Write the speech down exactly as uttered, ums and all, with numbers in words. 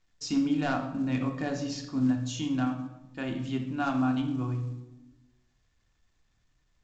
Simila ne okazis kun la ĉina kaj vjetnama lingvoj.